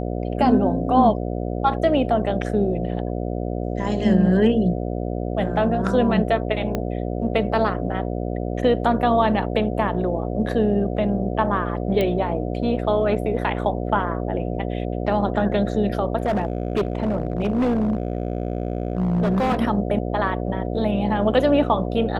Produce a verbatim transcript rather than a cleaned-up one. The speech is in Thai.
พิกัดหลวงก็มักจะมีตอนกลางคืนค่ะได้เลยเหมืออ๋นตอนกลางคืนมันอจะเป็นมันเป็นตลาดนัดคือตอนกลางวันอ่ะเป็นกาดหลวงคือเป็นตลาดใหญ่ๆที่เขาไว้ซื้อขายของฝากอะไรอย่างเงี้ยแต่พอตอนกลางคืนเขาก็จะแบบปิดถนนนิดนึงอืแล้วก็มทำเป็นตลาดนัดอะไรเงี้ยค่ะมันก็จะมีของกิน